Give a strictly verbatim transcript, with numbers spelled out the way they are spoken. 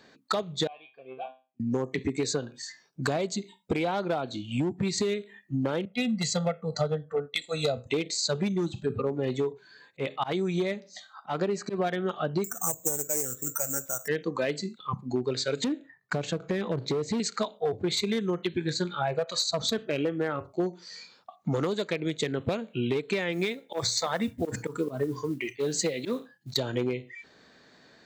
कब जारी करेगा नोटिफिकेशन। गाइज प्रयागराज यूपी से उन्नीस दिसंबर दो हज़ार बीस को ये अपडेट सभी न्यूज़पेपरों में जो आई हुई है। अगर इसके बारे में अधिक आप जानकारी हासिल करना चाहते हैं तो गाइज आप गूगल सर्च कर सकते हैं, और जैसे इसका ऑफिशियली नोटिफिकेशन आएगा तो सबसे पहले मैं आपको मनोज एकेडमी चैनल पर लेके आएंगे और सारी पोस्टों के बारे में हम डिटेल से है जो जानेंगे।